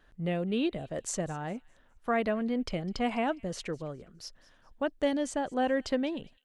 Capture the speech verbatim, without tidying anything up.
"No need of it," said I, "for I don't intend to have Mister Williams. What then is that letter to me?"